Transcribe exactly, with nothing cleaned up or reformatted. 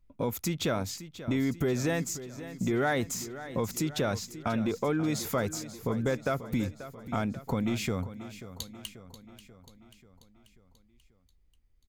of teachers. They represent the rights of teachers and they always fight for better pay and condition.